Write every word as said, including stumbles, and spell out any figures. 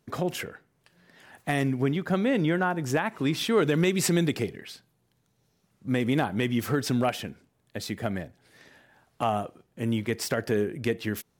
culture. And when you come in, you're not exactly sure. There may be some indicators. Maybe not. Maybe you've heard some Russian as you come in. Uh, and you get start to get your